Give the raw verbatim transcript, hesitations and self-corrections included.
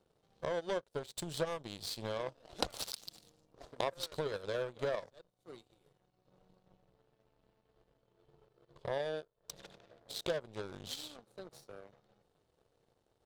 Oh, look, there's two zombies, you know. Office clear. There we go. Call scavengers. I don't think so.